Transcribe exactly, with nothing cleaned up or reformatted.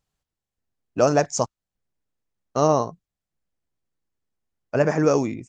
لو انا لعبت صح. اه، لعبه حلوه قوي.